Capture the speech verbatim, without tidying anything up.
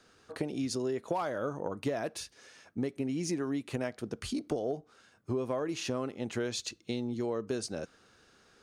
can easily acquire or get, making it easy to reconnect with the people who have already shown interest in your business.